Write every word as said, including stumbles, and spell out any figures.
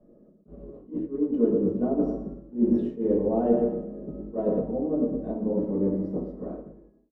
If you enjoyed these drums, please share, like, write a comment, and don't forget to subscribe.